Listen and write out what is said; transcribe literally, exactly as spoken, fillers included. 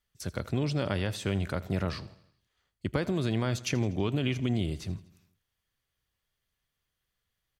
как нужно, а я все никак не рожу. И поэтому занимаюсь чем угодно, лишь бы не этим.